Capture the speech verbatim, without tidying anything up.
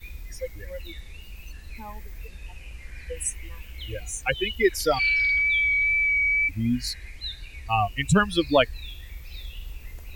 It's like more the how the impact this matters. Yes, I think it's um, these um, in terms of like